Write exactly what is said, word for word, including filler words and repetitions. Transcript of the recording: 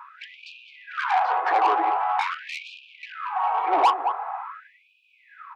Integrity. You want one.